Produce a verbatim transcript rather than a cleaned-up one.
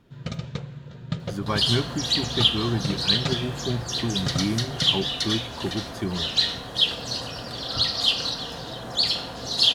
Soweit möglich sucht der Bürger die Einberufung zu umgehen, auch durch Korruption.